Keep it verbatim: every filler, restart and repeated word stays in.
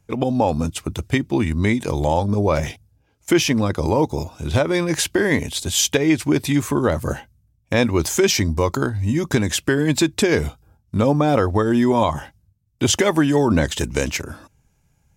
moments with the people you meet along the way. Fishing like a local is having an experience that stays with you forever. And with Fishing Booker, you can experience it too, no matter where you are. Discover your next adventure